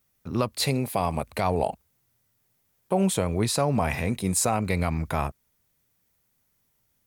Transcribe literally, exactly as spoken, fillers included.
粒氰化物膠囊，通常會收埋喺件衫嘅暗格。